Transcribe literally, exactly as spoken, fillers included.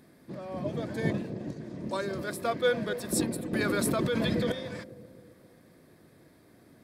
Uh, overtaken by Verstappen, but it seems to be a Verstappen victory.